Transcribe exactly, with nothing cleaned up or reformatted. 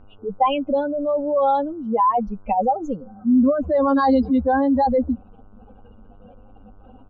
E tá entrando um novo ano já de casalzinho. Em duas semanas a gente ficando, a gente já decide.